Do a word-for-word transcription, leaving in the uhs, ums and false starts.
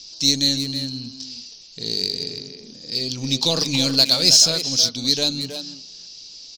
tienen eh, el unicornio en la cabeza, como si tuvieran